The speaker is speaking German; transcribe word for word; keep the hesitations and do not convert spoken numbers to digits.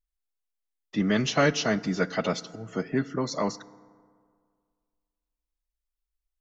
Die Menschheit scheint dieser Katastrophe hilflos ausgesetzt.